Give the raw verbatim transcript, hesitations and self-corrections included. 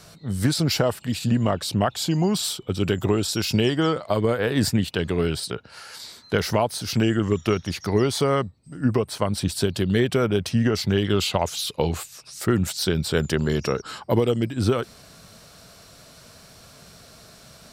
wissenschaftlich Limax maximus, also der größte Schnegel, aber er ist nicht der größte. Der schwarze Schnegel wird deutlich größer, über zwanzig Zentimeter. Der Tigerschnegel schafft es auf fünfzehn Zentimeter. Aber damit ist er